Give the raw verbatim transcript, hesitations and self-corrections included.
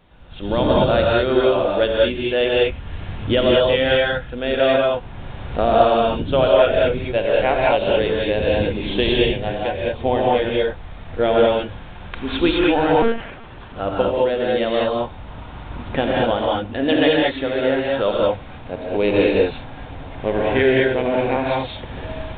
some Roma that I grew, uh, red beefsteak, yellow pear, tomato. Um, so I've got to keep that half size raised and you can see, and I've got the corn here growing. Some sweet corn, uh, both red and yellow. It's kind of fun. And they're next to each other, so that's the way it is. Over here, here in front of my house.